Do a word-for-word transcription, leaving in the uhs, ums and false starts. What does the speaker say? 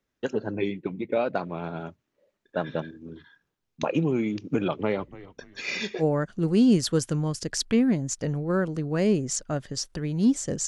Chắc là thanh niên cũng chỉ có tầm uh, tầm tầm bảy mươi bình luận thôi không? Or Louise was the most experienced in worldly ways of his three nieces.